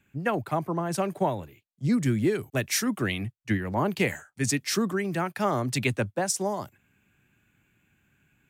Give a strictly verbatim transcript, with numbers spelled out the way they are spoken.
No compromise on quality. You do you. Let TruGreen do your lawn care. Visit True Green dot com to get the best lawn.